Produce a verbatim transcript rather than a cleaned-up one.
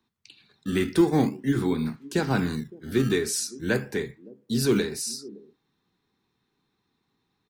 Les torrents Uvone, Carami, Vedès, Latay, Isolès.